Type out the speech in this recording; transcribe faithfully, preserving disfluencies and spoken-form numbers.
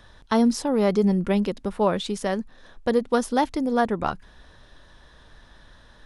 "I am sorry I didn't bring it before," she said, "but it was left in the letter box."